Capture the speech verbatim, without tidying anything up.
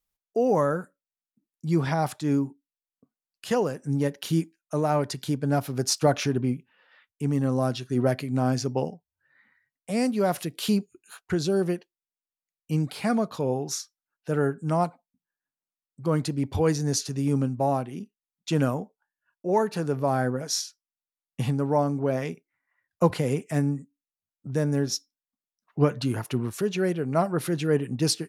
or you have to kill it and yet keep allow it to keep enough of its structure to be immunologically recognizable. And you have to keep preserve it in chemicals that are not going to be poisonous to the human body, you know, or to the virus in the wrong way. Okay, and then there's what do you have to refrigerate it or not refrigerate it and distri-